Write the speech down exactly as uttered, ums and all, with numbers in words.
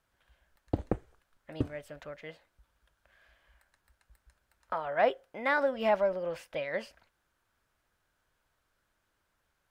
I mean redstone torches. Alright, now that we have our little stairs,